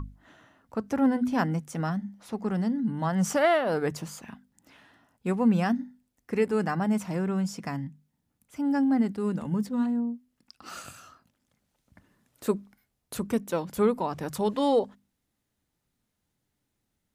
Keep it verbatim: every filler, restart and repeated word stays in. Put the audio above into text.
겉으로는 티 안 냈지만 속으로는 만세 외쳤어요. 여보 미안. 그래도 나만의 자유로운 시간. 생각만 해도 너무 좋아요. 아, 좋, 좋겠죠. 좋을 것 같아요. 저도